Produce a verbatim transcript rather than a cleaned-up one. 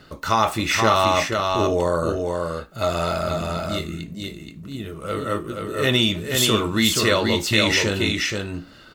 a coffee shop, coffee shop or or uh, you, you, you know a, a, a, any any sort of retail, sort of retail location. location.